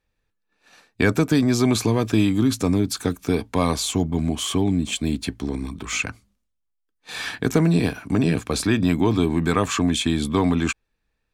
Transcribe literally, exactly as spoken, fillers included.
И от этой незамысловатой игры становится как-то по-особому солнечно и тепло на душе. Это мне, мне, в последние годы выбиравшемуся из дома лишь